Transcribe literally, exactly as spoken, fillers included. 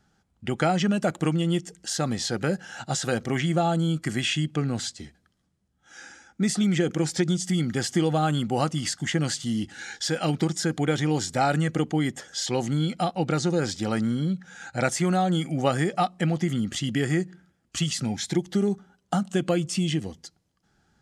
Dokážeme tak proměnit sami sebe a své prožívání k vyšší plnosti. Myslím, že prostřednictvím destilování bohatých zkušeností se autorce podařilo zdárně propojit slovní a obrazové sdělení, racionální úvahy a emotivní příběhy, přísnou strukturu a tepající život.